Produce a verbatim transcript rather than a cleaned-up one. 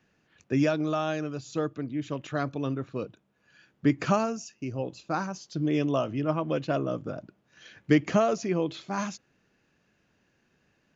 The young lion and the serpent you shall trample underfoot. Because he holds fast to me in love. You know how much I love that. Because he holds fast